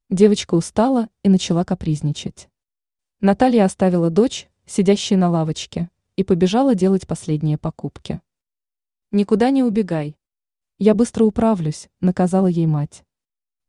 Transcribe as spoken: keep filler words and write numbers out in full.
Девочка устала и начала капризничать. Наталья оставила дочь, сидящей на лавочке, и побежала делать последние покупки. «Никуда не убегай. Я быстро управлюсь», — наказала ей мать.